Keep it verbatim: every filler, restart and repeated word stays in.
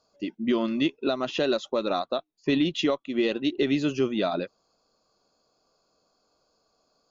biondi, la mascella squadrata, felici occhi verdi e viso gioviale.